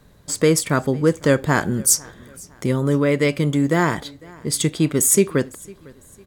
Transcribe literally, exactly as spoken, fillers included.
space travel with their patents. The only way they can do that is to keep it secret.